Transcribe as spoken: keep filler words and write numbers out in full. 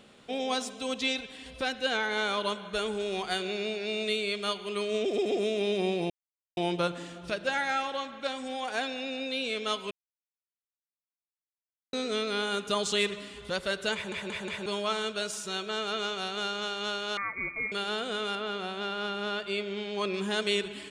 وازدجر فدعا ربه أني مغلوب فدعا ربه أني مغلوب انتصر ففتحنا أبواب السماء ماء منهمر